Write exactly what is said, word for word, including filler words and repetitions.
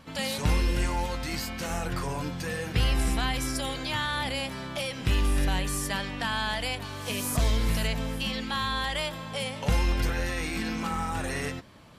Sogno di star con te. Mi fai sognare e mi fai saltare e oltre il mare e oltre il mare.